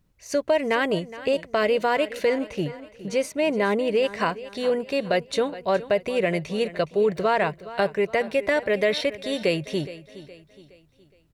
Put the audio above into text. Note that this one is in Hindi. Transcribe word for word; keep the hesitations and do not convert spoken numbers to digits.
सुपर नानी एक पारिवारिक फिल्म थी जिसमें नानी रेखा की उनके बच्चों और पति रणधीर कपूर द्वारा अकृतज्ञता प्रदर्शित की गई थी।